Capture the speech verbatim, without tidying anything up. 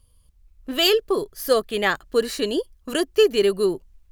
వేల్పు సోకిన పురుషుని వృత్తిదిరుగు।